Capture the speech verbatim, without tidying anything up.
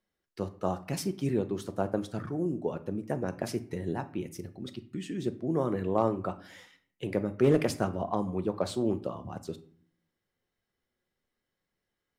tota, käsikirjoitusta tai tämmöistä runkoa, että mitä mä käsittelen läpi, että siinä kumminkin pysyy se punainen lanka, enkä mä pelkästään vaan ammu joka suuntaan, vaan että se olisi